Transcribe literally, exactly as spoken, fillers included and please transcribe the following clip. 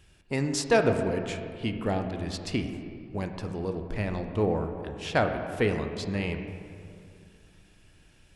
Instead of which, he grounded his teeth, went to the little panel door, and shouted Phelan's name.